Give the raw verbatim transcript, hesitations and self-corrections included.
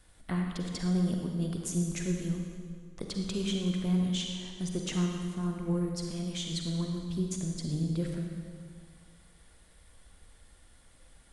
act of telling it would make it seem trivial. The temptation would vanish, as the charm of fond words vanishes when one repeats them to the indifferent.